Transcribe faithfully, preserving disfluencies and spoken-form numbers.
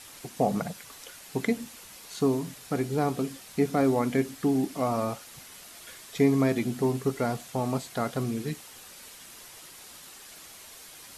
format. Okay, so for example, if I wanted to uh, change my ringtone to Transformers Starter Music,